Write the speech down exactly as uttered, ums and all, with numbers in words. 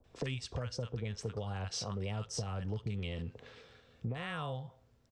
face pressed up against the glass on the outside looking in. Now